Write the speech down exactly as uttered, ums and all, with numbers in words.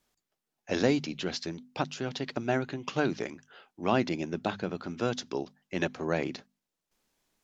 A lady dressed in patriotic American clothing riding in the back of a convertible in a parade.